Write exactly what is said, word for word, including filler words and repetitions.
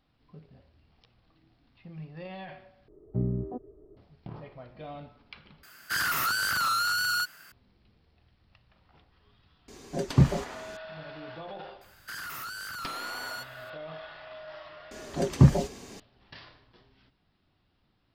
Put the chimney there. Take my gun. I'm gonna do a double. There we go.